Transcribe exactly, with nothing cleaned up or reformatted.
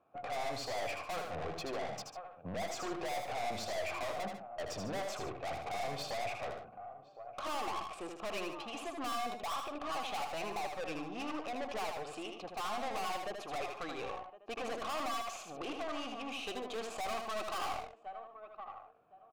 com slash Hartman with two N's. netsuite.com slash Hartman. That's netsuite.com slash Hartman. CarMax is putting peace of mind back in car shopping by putting you in the driver's seat to find a ride that's right for you. Because at CarMax, we believe you shouldn't just settle for a car.